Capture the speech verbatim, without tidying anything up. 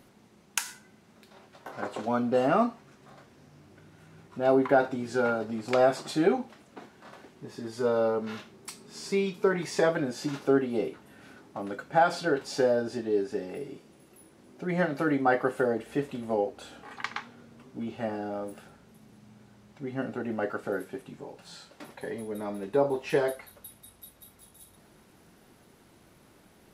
That's one down. Now we've got these uh, these last two. This is um, C thirty-seven and C thirty-eight. On the capacitor it says it is a three hundred thirty microfarad fifty volt. We have three hundred thirty microfarad fifty volts. Okay, well, now I'm going to double check.